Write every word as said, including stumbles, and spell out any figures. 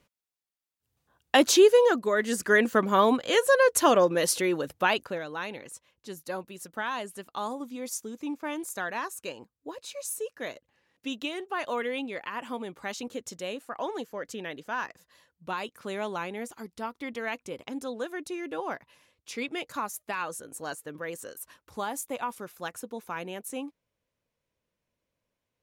Achieving a gorgeous grin from home isn't a total mystery with Byte Clear aligners. Just don't be surprised if all of your sleuthing friends start asking, what's your secret? Begin by ordering your at-home impression kit today for only fourteen ninety-five dollars. Byte Clear aligners are doctor-directed and delivered to your door. Treatment costs thousands less than braces. Plus, they offer flexible financing